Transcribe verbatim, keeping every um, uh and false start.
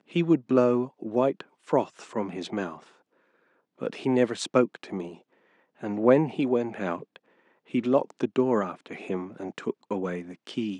He would blow white froth from his mouth, but he never spoke to me, and when he went out, he locked the door after him and took away the key.